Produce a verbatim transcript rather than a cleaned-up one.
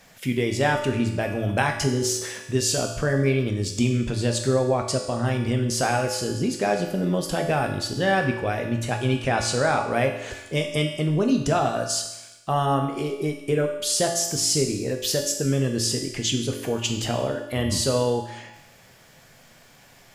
A few days after, he's back going back to this this uh, prayer meeting, and this demon-possessed girl walks up behind him, and Silas says, "These guys are from the Most High God." And he says, "Ah, be quiet," and he, and he casts her out, right? And, and, and when he does, um, it, it, it upsets the city. It upsets the men of the city because she was a fortune teller. And so